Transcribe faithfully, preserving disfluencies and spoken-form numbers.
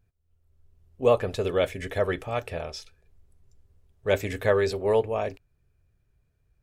Welcome to the Refuge Recovery Podcast. Refuge Recovery is a worldwide